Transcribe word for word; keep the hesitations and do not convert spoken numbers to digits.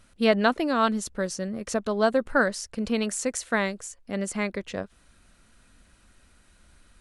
He had nothing on his person except a leather purse containing six francs and his handkerchief.